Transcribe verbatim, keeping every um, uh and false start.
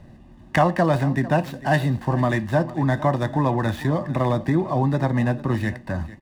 Cal que les entitats hagin formalitzat un acord de col·laboració relatiu a un determinat projecte.